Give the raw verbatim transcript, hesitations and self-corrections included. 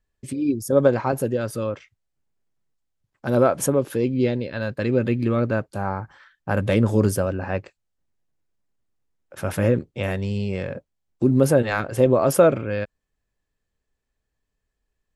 في بسبب الحادثه دي اثار. انا بقى بسبب في رجلي، يعني انا تقريبا رجلي واخده بتاع أربعين غرزه ولا حاجه. ففاهم يعني. قول مثلا يعني سايبه اثر.